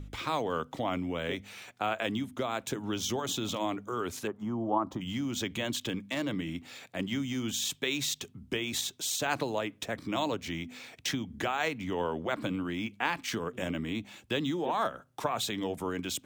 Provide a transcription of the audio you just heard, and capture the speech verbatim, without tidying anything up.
power, Quan Wei, uh, and you've got resources on Earth that you want to use against an enemy, and you use space-based satellite technology to guide your weaponry at your enemy, then you are crossing over into space.